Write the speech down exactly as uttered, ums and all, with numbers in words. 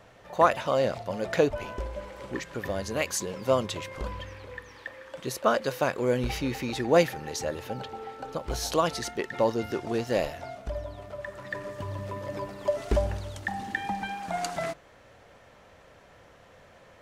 quite high up on a kopie, which provides an excellent vantage point. Despite the fact we're only a few feet away from this elephant, not the slightest bit bothered that we're there.